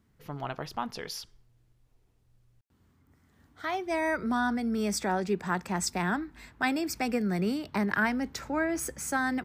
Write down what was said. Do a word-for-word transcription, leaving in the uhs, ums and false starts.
from one of our sponsors. Hi there, Mom and Me Astrology Podcast fam. My name's Megan Linney, and I'm a Taurus Sun